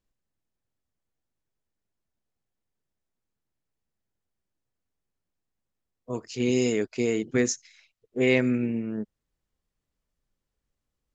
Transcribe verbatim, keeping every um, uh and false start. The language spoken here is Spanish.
Ok, ok, pues em,